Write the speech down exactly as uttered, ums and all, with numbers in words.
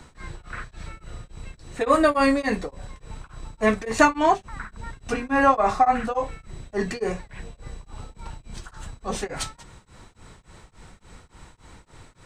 Segundo movimiento. Empezamos primero bajando el pie. O sea,